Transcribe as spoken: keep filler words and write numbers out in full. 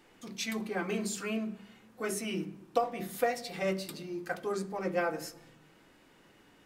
sutil, que é a mainstream, com esse top fast hatch de quatorze polegadas.